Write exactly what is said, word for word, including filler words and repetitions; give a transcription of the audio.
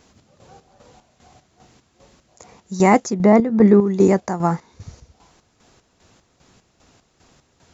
я тебя люблю летова